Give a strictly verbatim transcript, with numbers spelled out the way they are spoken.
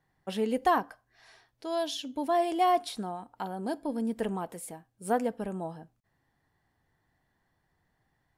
може й літак. Тож, буває лячно, але ми повинні триматися задля перемоги.